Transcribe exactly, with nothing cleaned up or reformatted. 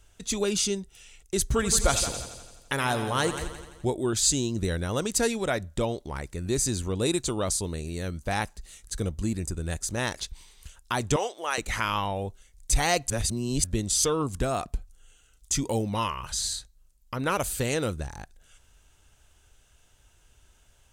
situation is pretty special, and I like what we're seeing there. Now, let me tell you what I don't like, and this is related to WrestleMania. In fact, it's going to bleed into the next match. I don't like how tag team has been served up to Omos. I'm not a fan of that.